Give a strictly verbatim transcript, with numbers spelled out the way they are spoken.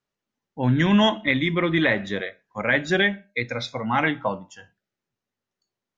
Ognuno è libero di leggere, correggere e trasformare il codice.